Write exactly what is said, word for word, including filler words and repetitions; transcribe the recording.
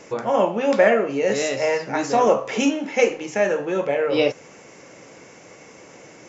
Oh, wheelbarrow, yes, yes and wheelbarrow. I saw a pink pig beside the wheelbarrow. Yes.